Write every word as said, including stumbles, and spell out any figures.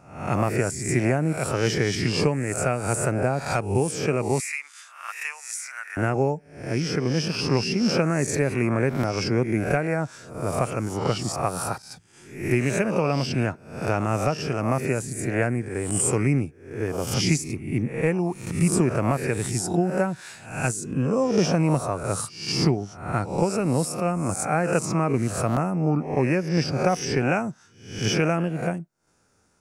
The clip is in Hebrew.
המאפיה הסיציליאנית, אחרי ששלשום נעצר הסנדק, הבוס של הבוסים, מתאו מסינה דנארו, האיש שבמשך שלושים שנה הצליח להימלט מהרשויות באיטליה, והפך למבוקש מספר אחת. במלחמת העולם השנייה, והמאבק של המאפיה הסיציליאנית ומוסוליני והפשיסטים, אם אלו הפיצו את המאפיה וחיזקו אותה, אז לא הרבה שנים אחר כך, שוב, הקוזה נוסטרה מצאה את עצמה במלחמה מול אויב משותף שלה ושל האמריקאים.